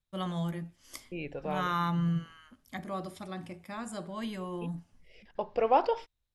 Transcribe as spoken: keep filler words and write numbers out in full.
l'amore. Sì, totale. Ma mm, hai provato a farla anche a casa poi Sì. o... Ho provato a